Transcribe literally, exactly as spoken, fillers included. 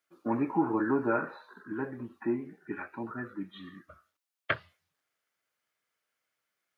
On découvre l'audace, l'habileté et la tendresse de Jill.